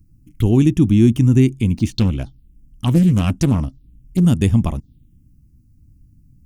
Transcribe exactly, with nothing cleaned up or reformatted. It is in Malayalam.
ടോയ്ലറ്റ് ഉപയോഗിക്കുന്നതേ എനിക്കിഷ്ടമല്ല. അവയിൽ നാറ്റമാണ് എന്ന് അദ്ദേഹം പറഞ്ഞു.